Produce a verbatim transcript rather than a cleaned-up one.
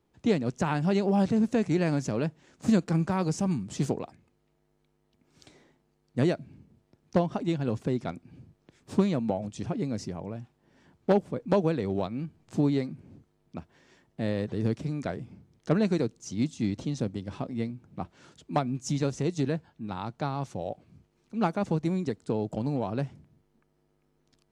啲人又讚開影，哇！呢啲啡幾靚嘅時候咧，歡就更加個心唔舒服啦。有一日，當黑鷹喺度飛緊，灰鷹又望住黑鷹嘅時候咧，魔鬼魔鬼嚟揾灰鷹嗱，誒嚟去傾偈。咁咧佢就指住天上邊嘅黑鷹嗱，文字就寫住咧那家伙。咁那家伙點樣譯做廣東話咧？